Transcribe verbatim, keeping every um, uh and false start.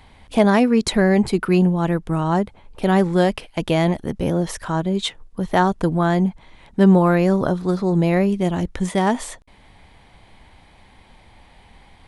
Can I return to Greenwater Broad? Can I look again at the bailiff's cottage without the one memorial of little Mary that I possess?